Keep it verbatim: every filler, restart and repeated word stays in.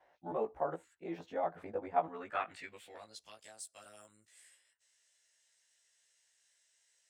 remote part of Asia's geography that we haven't really gotten to before on this podcast. But um,